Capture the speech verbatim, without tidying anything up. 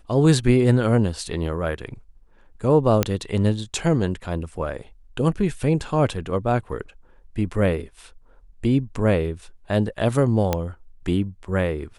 Always be in earnest in your writing. Go about it in a determined kind of way. Don't be faint-hearted or backward. Be brave. Be brave, and evermore be brave.